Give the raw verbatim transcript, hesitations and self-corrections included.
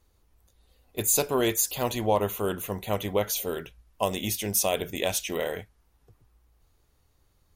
It separates County Waterford from County Wexford on the eastern side of the estuary.